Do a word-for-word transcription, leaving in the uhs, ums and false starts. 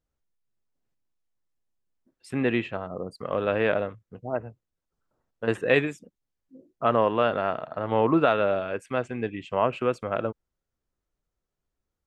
سن ريشه بس، ولا هي قلم مش عارف. بس هي دي اسم- انا والله انا انا مولود على اسمها سن ريشه، ما اعرفش بقى اسمها قلم.